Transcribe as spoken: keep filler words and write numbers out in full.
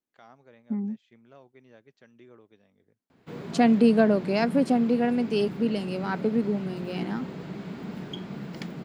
काम करेंगे अपने, शिमला होके नहीं जाके चंडीगढ़ होके जाएंगे फिर। चंडीगढ़ होके यार, फिर चंडीगढ़ में देख भी लेंगे, वहाँ पे भी घूमेंगे है ना।